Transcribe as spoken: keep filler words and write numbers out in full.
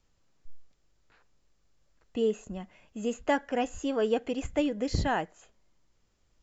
песня здесь так красиво я перестаю дышать